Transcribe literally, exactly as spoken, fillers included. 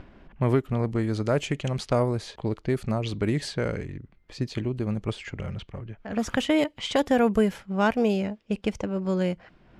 Ми виконали бойові задачі, які нам ставились. Колектив наш зберігся, і всі ці люди, вони просто чудові насправді. Розкажи, що ти робив в армії, які в тебе були